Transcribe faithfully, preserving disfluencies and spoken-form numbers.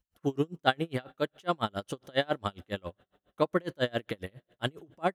व्हरून तांणी ह्या कच्च्या म्हालाचो तयार म्हाल केलो, कपडे तयार केले आनी उपाट